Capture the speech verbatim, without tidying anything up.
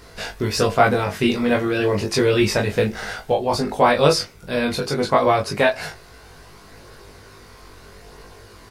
we were still finding our feet and we never really wanted to release anything what wasn't quite us. Um, so it took us quite a while to get